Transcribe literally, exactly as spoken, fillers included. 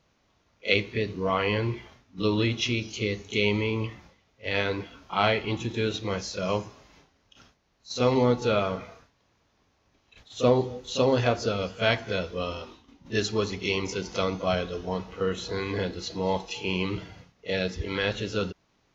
eight bit Ryan, Luigi Kid Gaming, and I introduce myself. Someone, uh, so, someone has the fact that uh, this was a game that's done by the one person and a small team, and it matches up